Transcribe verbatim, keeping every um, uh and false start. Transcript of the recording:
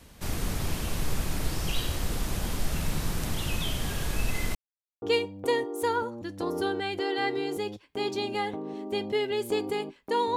Qui te sort de ton sommeil, de la musique, des jingles, des publicités, ton